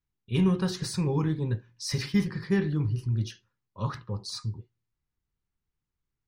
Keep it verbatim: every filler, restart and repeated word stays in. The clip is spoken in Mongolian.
Энэ удаас гэсэн өөрийг нь сэрхийлгэхээр юм хэлнэ гэж огт бодсонгүй.